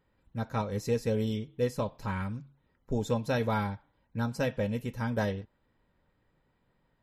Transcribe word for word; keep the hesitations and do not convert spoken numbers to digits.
นักข่าวเอเชียเสรีได้สอบถามผู้สวมใส่ว่านำใส่ไปในทิศทางใด